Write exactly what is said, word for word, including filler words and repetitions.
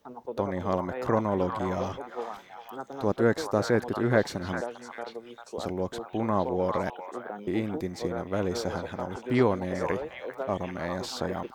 Toni Halme kronologiaa. tuhatyhdeksänsataaseitsemänkymmentäyhdeksän hän sen luokse Punavuoreen. Intin siinä välissä hän oli pioneeri armeijassa ja